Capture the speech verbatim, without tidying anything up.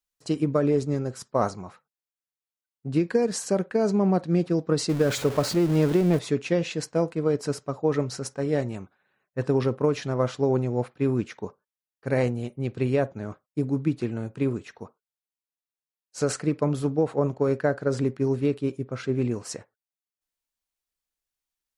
и болезненных спазмов. Дикарь с сарказмом отметил про себя, что последнее время все чаще сталкивается с похожим состоянием. Это уже прочно вошло у него в привычку. Крайне неприятную и губительную привычку. Со скрипом зубов он кое-как разлепил веки и пошевелился.